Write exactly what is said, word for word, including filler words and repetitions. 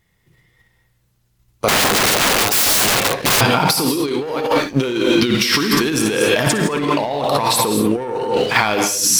Yeah, absolutely. Well, the, the truth is that everybody all across the world has